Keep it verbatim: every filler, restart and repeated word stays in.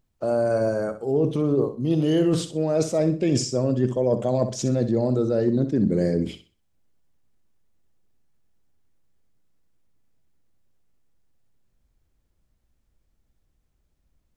é, outros mineiros com essa intenção de colocar uma piscina de ondas aí muito em breve.